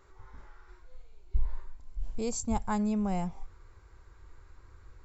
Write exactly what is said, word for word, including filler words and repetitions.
песня аниме